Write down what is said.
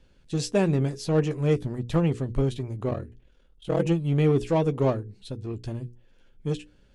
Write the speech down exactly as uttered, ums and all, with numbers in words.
Just then they met Sergeant Latham returning from posting the guard. "Sergeant, you may withdraw the guard," said the lieutenant.